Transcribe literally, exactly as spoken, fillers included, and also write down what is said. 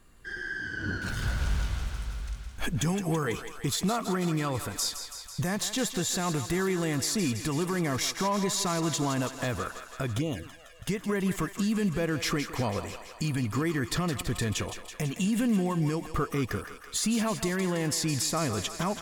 Don't worry, it's not raining elephants. That's just the sound of Dairyland Seed delivering our strongest silage lineup ever. Again, get ready for even better trait quality, even greater tonnage potential, and even more milk per acre. See how Dairyland Seed silage out